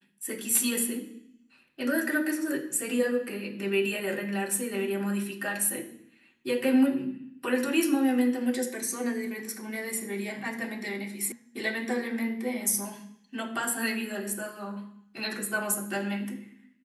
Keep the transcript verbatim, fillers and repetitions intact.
se quisiese. Entonces creo que eso se- sería algo que debería de arreglarse y debería modificarse, ya que hay muy, por el turismo obviamente muchas personas de diferentes comunidades se verían altamente beneficiadas y lamentablemente eso no pasa debido al estado en el que estamos actualmente.